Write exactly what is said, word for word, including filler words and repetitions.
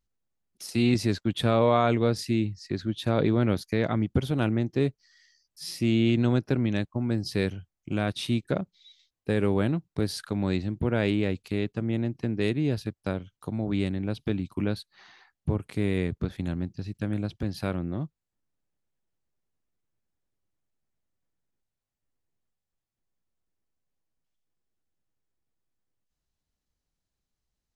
Sí, sí he escuchado algo así, sí he escuchado, y bueno, es que a mí personalmente sí no me termina de convencer la chica, pero bueno, pues como dicen por ahí, hay que también entender y aceptar cómo vienen las películas, porque pues finalmente así también las pensaron, ¿no?